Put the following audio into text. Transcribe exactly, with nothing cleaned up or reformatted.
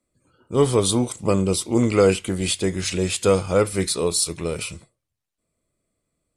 So versucht man das Ungleichgewicht der Geschlechter halbwegs auszugleichen.